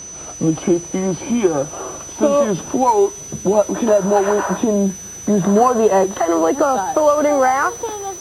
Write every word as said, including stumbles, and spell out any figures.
The trick is here. So, since these float, what, we can add more weight. We can use more of the egg. Kind of like a floating raft.